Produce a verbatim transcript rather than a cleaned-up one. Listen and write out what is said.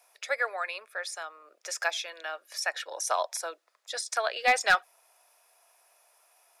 Trigger warning for some discussion of sexual assault, so just to let you guys know.